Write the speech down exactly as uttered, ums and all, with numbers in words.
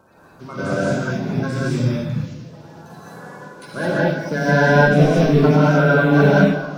Terima kasih. Baik, saya